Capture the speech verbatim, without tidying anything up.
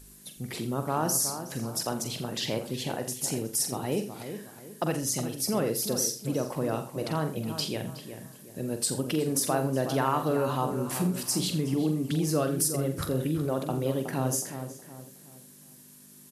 Ein Klimagas, fünfundzwanzig Mal schädlicher als C O zwei. Aber das ist ja nichts Neues, dass Wiederkäuer Methan emittieren. Wenn wir zurückgehen, zweihundert Jahre, haben fünfzig Millionen Bisons in den Prärien Nordamerikas